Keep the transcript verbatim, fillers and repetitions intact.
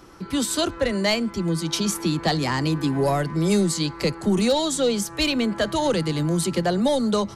I più sorprendenti musicisti italiani di world music, curioso e sperimentatore delle musiche dal mondo,